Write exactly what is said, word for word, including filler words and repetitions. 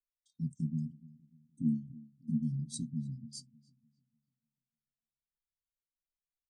of the red, green, and yellow signals.